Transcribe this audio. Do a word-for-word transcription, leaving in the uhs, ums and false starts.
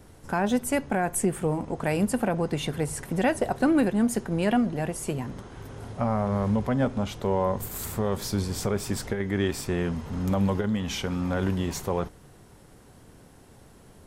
Скажите про цифру украинцев, работающих в Российской Федерации, а потом мы вернемся к мерам для россиян. А, ну, понятно, что в, в связи с российской агрессией намного меньше людей стало